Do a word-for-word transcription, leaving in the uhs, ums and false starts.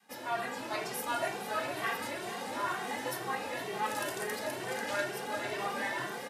That you like to smell it, so you have to. Um, at this point, you're going to be on the winners of the regardless of whether you want it or not.